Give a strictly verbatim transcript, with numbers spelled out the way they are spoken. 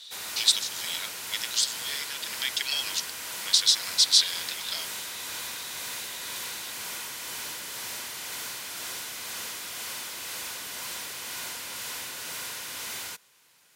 Κλειστοφοβία, γιατί η κλειστοφοβία είναι όταν είμαι και μόνος μου μέσα σε έναν σασέ τελικά.